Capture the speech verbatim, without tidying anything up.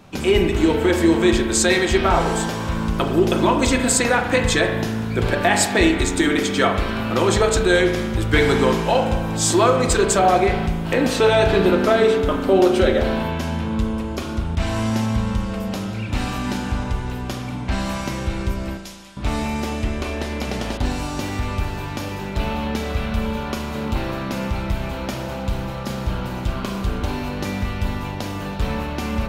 in your peripheral vision, the same as your bowels. And as long as you can see that picture, the S P is doing its job. And all you've got to do is bring the gun up, slowly to the target, insert into the face and pull the trigger.